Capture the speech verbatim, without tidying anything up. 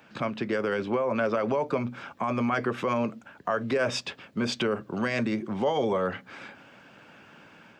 come together as well. And as I welcome on the microphone our guest, Mister Randy Voller.